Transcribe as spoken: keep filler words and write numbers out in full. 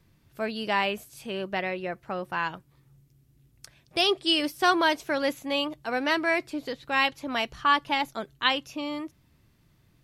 for you guys to better your profile. Thank you so much for listening. Remember to subscribe to my podcast on iTunes.